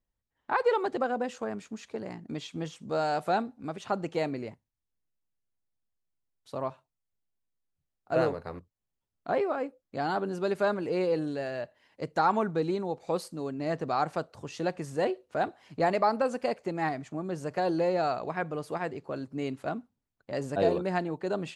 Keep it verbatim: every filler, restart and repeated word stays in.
عادي لما تبقى غبية شوية مش مشكلة يعني، مش مش ب- فاهم، ما فيش حد كامل يعني بصراحة. الو. فاهمك عم. ايوه ايوه، يعني انا بالنسبة لي فاهم الايه ال- التعامل بلين وبحسن، وان هي تبقى عارفة تخش لك ازاي، فاهم يعني، يبقى عندها ذكاء اجتماعي، مش مهم الذكاء اللي هي واحد بلس واحد ايكوال اتنين، فاهم يعني الذكاء ايوه المهني وكده مش